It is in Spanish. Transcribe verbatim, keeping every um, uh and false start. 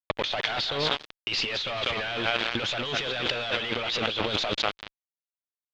por si acaso, y si eso al final, los anuncios de antes de la película siempre se pueden saltar.